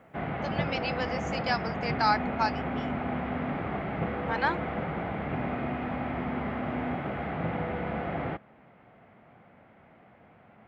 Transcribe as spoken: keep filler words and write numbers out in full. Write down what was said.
तुमने मेरी वजह से क्या बोलते हैं डांट खा ली थी, है ना?